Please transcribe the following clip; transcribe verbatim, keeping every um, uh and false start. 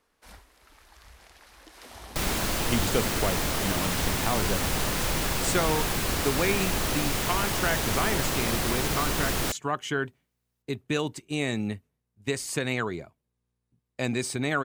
He just doesn't quite, you know, understand. How is that? So the way the contract, as I understand it, the way the contract is structured, it built in this scenario. And this scenario